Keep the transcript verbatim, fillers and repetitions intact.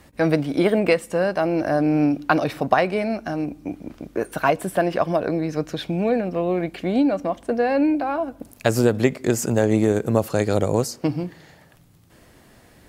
Ja, und wenn die Ehrengäste dann ähm, an euch vorbeigehen, ähm, reizt es dann nicht auch mal irgendwie so zu schmulen und so, die Queen, was macht sie denn da? Also der Blick ist in der Regel immer frei geradeaus. Mhm.